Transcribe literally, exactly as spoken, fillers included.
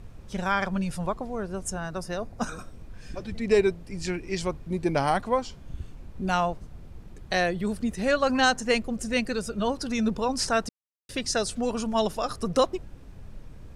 je rare manier van wakker worden, dat, uh, dat wel. Had u het idee dat het iets is wat niet in de haak was? Nou, uh, je hoeft niet heel lang na te denken om te denken dat een auto die in de brand staat, die fik staat 's morgens om half acht, dat dat niet